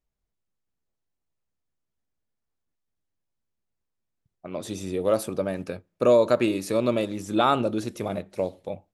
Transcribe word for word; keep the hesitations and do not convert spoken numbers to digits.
Ah, no, sì, sì, sì, quello assolutamente. Però capì, secondo me l'Islanda due settimane è troppo.